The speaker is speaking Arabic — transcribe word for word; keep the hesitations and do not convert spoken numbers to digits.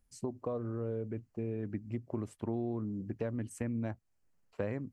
سكر، بت بتجيب كوليسترول، بتعمل سمنة، فاهم؟